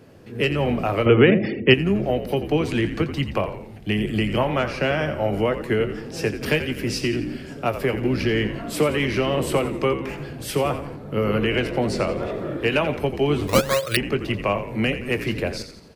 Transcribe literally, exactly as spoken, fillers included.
Énorme à relever, et nous, on propose les petits pas. Les, les grands machins, on voit que c'est très difficile à faire bouger, soit les gens, soit le peuple, soit euh, les responsables. Et là, on propose vraiment les petits pas, mais efficaces.